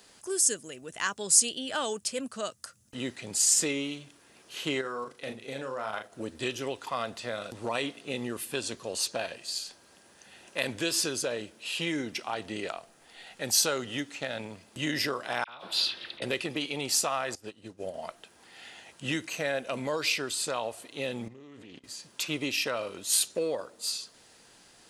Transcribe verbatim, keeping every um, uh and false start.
exclusively with Apple C E O Tim Cook. You can see, hear, and interact with digital content right in your physical space. And this is a huge idea. And so you can use your apps, and they can be any size that you want. You can immerse yourself in movies, T V shows, sports.